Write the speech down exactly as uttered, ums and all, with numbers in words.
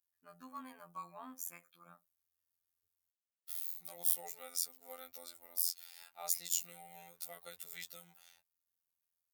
Надуване на балон в сектора. Много сложно е да се отговори на този въпрос. Аз лично това, което виждам,